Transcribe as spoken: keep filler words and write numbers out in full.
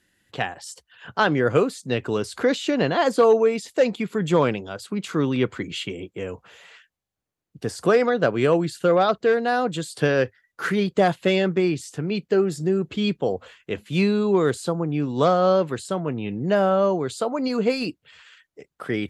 Cast. I'm your host, Nicholas Christian, and as always, thank you for joining us. We truly appreciate you. Disclaimer that we always throw out there now, just to create that fan base, to meet those new people. If you or someone you love or someone you know or someone you hate create